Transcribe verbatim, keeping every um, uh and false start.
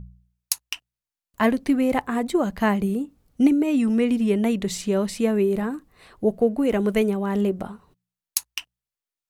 Aruti wĩra a Jua Kali nĩ meyumĩririe na indo ciao cia wĩra gũkũngũĩra mũthenya wa Labour.